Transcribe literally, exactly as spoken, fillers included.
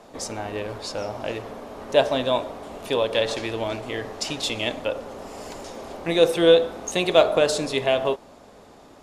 than I do, so I definitely don't feel like I should be the one here teaching it, but I'm going to go through it, think about questions you have. Hope